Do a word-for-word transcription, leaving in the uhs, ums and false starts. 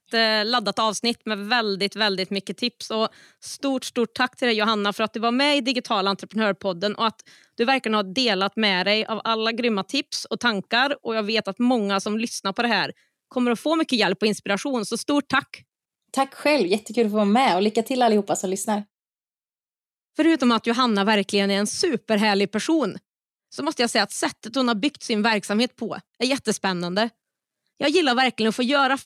laddat avsnitt med väldigt, väldigt mycket tips. Och stort, stort tack till dig Johanna för att du var med i Digital Entreprenörpodden och att du verkligen har delat med dig av alla grymma tips och tankar. Och jag vet att många som lyssnar på det här kommer att få mycket hjälp och inspiration. Så stort tack! Tack själv, jättekul att få vara med och lycka till allihopa som lyssnar. Förutom att Johanna verkligen är en superhärlig person så måste jag säga att sättet hon har byggt sin verksamhet på är jättespännande. Jag gillar verkligen att få göra